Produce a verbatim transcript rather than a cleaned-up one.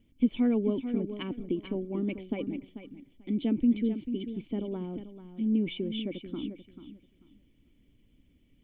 His heart awoke from its apathy to a warm excitement, and jumping to his feet, he said aloud, "I knew she was sure to come."